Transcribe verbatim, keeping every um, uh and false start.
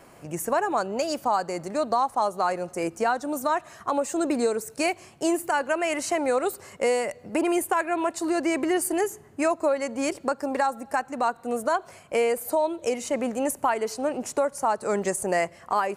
ilgisi var ama ne ifade ediliyor? Daha fazla ayrıntıya ihtiyacımız var. Ama şunu biliyoruz ki Instagram'a erişemiyoruz. Ee, benim Instagram'ım açılıyor diyebilirsiniz. Yok öyle değil. Bakın biraz dikkatli baktığınızda e, son erişebildiğiniz paylaşımların üç dört saat öncesine ait